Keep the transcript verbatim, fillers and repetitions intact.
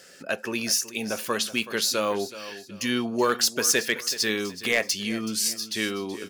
at least in the first week or so, do work specific to get used to